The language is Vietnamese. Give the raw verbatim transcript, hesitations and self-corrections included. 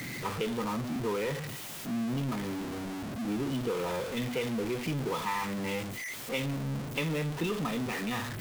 em có nói chị rồi ấy, nhưng mà ví dụ như kiểu là em xem mấy cái phim của Hàn này, em em em cái lúc mà em rảnh nha,